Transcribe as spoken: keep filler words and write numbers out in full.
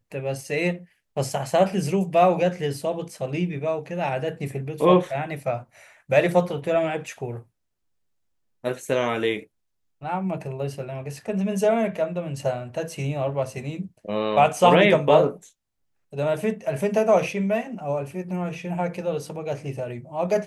بس ايه، بس حصلت لي ظروف بقى وجات لي اصابه صليبي بقى وكده، قعدتني في البيت فتره اوف. يعني، ف بقالي فتره طويله ما لعبتش كوره. الف سلام عليك. لا عمك الله يسلمك، بس كان من زمان الكلام ده، من سنه ثلاث سنين او اربع سنين. بعد اه صاحبي قريب كان بقى، برضه. ده من ألفين ألفين وتلاتة وعشرين باين او ألفين واتنين وعشرين حاجه كده، الاصابه جات لي تقريبا، اه جات